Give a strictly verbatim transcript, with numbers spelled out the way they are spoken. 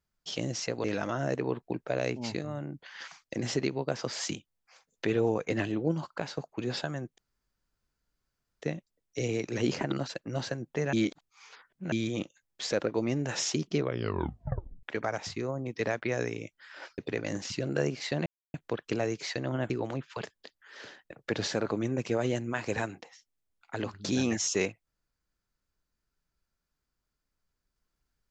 negligencia por la madre por culpa de la Ujú. adicción, en ese tipo de casos sí, pero en algunos casos, curiosamente, eh, la hija no se, no se entera y, y se recomienda sí que vaya a preparación y terapia de, de prevención de adicciones, porque la adicción es un amigo muy fuerte, pero se recomienda que vayan más grandes, a los Ya. quince.